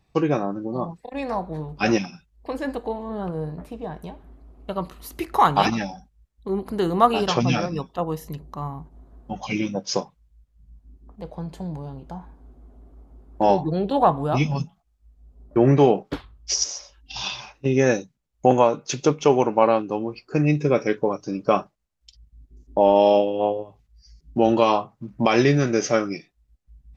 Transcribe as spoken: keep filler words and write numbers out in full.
소리가 나는구나. 어, 소리 나고 아니야, 콘센트 꼽으면은 티비 아니야? 약간 스피커 아니야? 아니야. 음, 근데 아, 음악이랑 전혀 관련이 아니야. 없다고 했으니까. 어, 관련 없어. 근데 권총 모양이다. 그 어, 용도가 뭐야? 이거 용도, 하, 이게 뭔가 직접적으로 말하면 너무 큰 힌트가 될 것 같으니까, 어, 뭔가 말리는 데 사용해.